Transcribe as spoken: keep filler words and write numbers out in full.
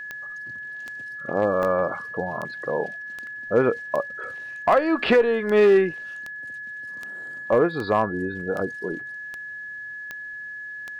Uh, come on, let's go. There's a, uh, are you kidding me? Oh, there's a zombie, isn't it? I, wait.